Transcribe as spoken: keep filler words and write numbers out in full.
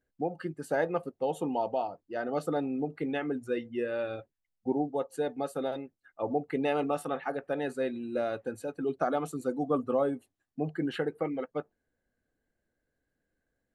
ممكن تساعدنا في التواصل مع بعض. يعني مثلا ممكن نعمل زي آه، جروب واتساب مثلا، او ممكن نعمل مثلا حاجه تانية زي التنسيقات اللي قلت عليها مثلا زي جوجل درايف، ممكن نشارك فيها الملفات.